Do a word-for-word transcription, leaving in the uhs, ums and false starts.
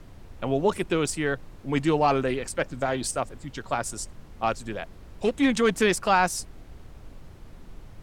And we'll look at those here when we do a lot of the expected value stuff in future classes uh, to do that. Hope you enjoyed today's class.